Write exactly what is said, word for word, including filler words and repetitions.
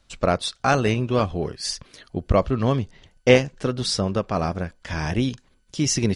os pratos além do arroz. O próprio nome é tradução da palavra kari, que significa